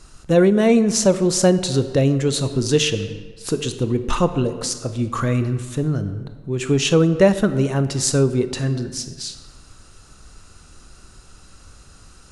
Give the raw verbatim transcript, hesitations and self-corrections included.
There remain several centres of dangerous opposition, such as the republics of Ukraine and Finland, which were showing definitely anti-Soviet tendencies.